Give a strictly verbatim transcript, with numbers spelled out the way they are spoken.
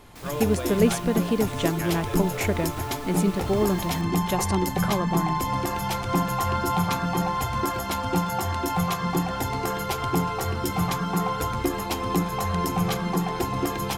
He was the least bit ahead of Jim when I pulled trigger and sent a ball into him just under the collarbone.